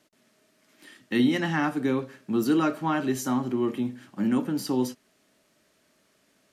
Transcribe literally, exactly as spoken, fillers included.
A year and a half ago, Mozilla quietly started working on an open source